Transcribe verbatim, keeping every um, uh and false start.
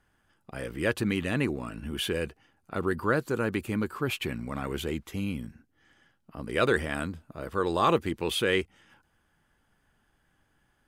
I have yet to meet anyone who said, "I regret that I became a Christian when I was eighteen." On the other hand, I've heard a lot of people say,